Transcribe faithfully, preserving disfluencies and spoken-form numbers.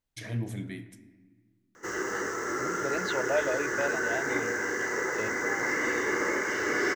مش حلو في البيت. برنس والله لؤي فعلا يعني.